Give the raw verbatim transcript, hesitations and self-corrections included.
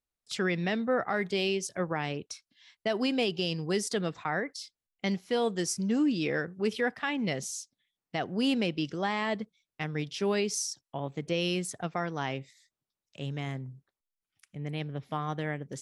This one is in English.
to remember our days aright, that we may gain wisdom of heart and fill this new year with your kindness, that we may be glad and rejoice all the days of our life. Amen. In the name of the Father, and of the